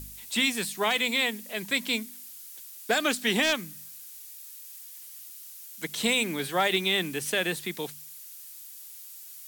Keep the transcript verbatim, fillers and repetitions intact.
Jesus riding in and thinking, that must be him. The king was riding in to set his people free.